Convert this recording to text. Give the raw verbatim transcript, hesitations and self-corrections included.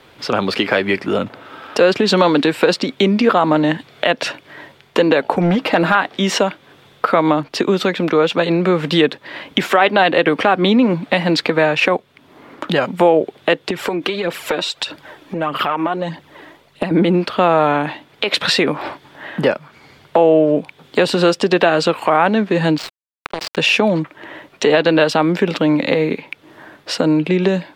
som han måske ikke har i virkeligheden. Det er også ligesom om, at det er først i indie-rammerne, at den der komik, han har i sig, kommer til udtryk, som du også var inde på, fordi at i Fright Night er det jo klart meningen, at han skal være sjov. Ja. Hvor at det fungerer først, når rammerne er mindre ekspressive. Ja. Og jeg synes også, det er det, der er så rørende ved hans præstation. Det er den der sammenfiltring af sådan en lille